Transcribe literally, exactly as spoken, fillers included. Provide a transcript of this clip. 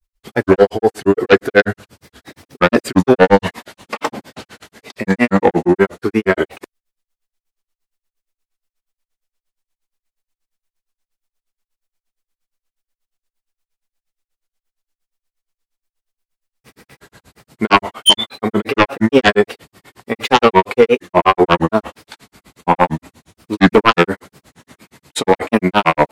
like roll hole through it right there. Run it through the wall. And then all the way up to the attic. Now, I'm going to get up in the attic and try to locate while I'm going to um, leave the ladder so I can now